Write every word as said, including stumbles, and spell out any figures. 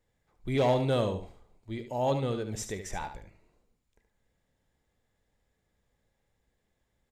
We all know, we all know that mistakes happen.